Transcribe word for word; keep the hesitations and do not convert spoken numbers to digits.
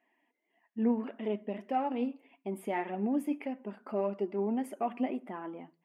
Lur repertori ensiara musica per chor da dunnas ord la Italia.